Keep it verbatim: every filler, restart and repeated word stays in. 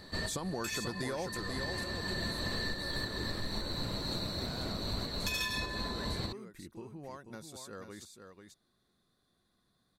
Some worship Some at the worship altar. At the altar. People who aren't necessarily... necessarily